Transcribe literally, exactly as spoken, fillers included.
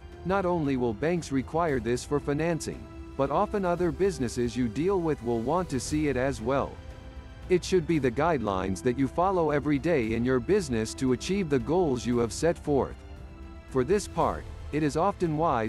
Not only will banks require this for financing, but often other businesses you deal with will want to see it as well. It should be the guidelines that you follow every day in your business to achieve the goals you have set forth. For this part, it is often wise